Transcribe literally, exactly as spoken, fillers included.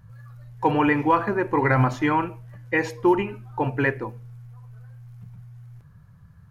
Como lenguaje de programación, es Turing completo.